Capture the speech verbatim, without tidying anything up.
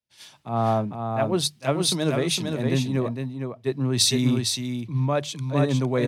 Um, um, that was that was some innovation, and then you know, and then you know, didn't really see, didn't really see much, much in the way